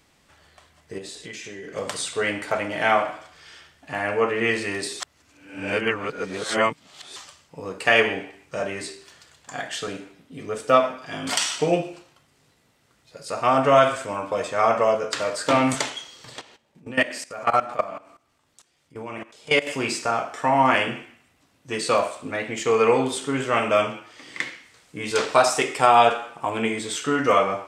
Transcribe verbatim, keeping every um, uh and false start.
this issue of the screen cutting out, and what it is is, or the cable that is, actually you lift up and pull. So that's a hard drive. If you want to replace your hard drive, that's how it's done. Next, the hard part. You want to carefully start prying this off, making sure that all the screws are undone. Use a plastic card. I'm going to use a screwdriver